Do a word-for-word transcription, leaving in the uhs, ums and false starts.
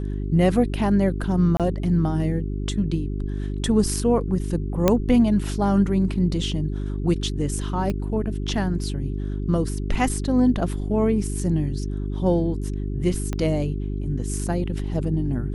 Never can there come mud and mire too deep to assort with the groping and floundering condition which this high court of chancery, most pestilent of hoary sinners, holds this day in the sight of heaven and earth.